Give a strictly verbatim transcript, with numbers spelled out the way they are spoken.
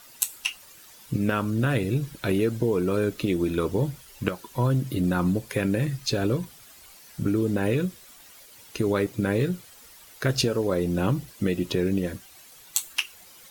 Nam Nile aye bor loyo ki wi lobo dok ony I nam mukene calo Blue Nile ki White Nile ka cito wa I nam Mediterranean.